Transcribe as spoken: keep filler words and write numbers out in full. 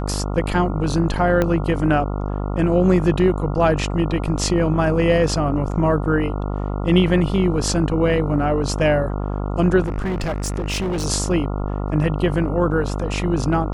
weeks, the Count was entirely given up, and only the Duke obliged me to conceal my liaison with Marguerite, and even he was sent away when I was there, under the pretext that she was asleep, and had given orders that she was not